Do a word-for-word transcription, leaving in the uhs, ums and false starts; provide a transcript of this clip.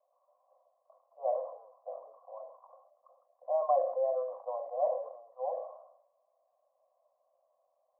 Yeah, this is the weak point. And my battery is going dead as usual.